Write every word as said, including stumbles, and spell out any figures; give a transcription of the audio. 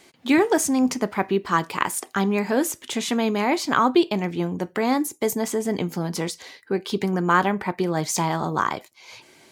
You're listening to the Preppy Podcast. I'm your host, Patricia May Marish, and I'll be interviewing the brands, businesses, and influencers who are keeping the modern preppy lifestyle alive.